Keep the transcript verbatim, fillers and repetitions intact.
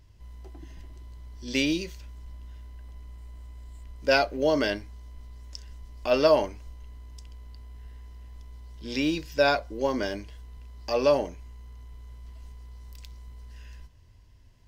Leave that woman alone. Leave that woman alone.